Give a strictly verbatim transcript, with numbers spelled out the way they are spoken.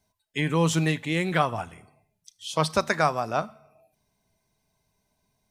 ఈరోజు నీకు ఏం కావాలి? స్వస్థత కావాలా?